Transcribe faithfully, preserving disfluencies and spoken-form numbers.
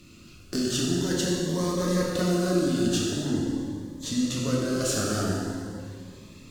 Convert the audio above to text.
Ekibuga ky'eggwanga lya Tanzania ekikulu kiyitibwa Dar es Salaam.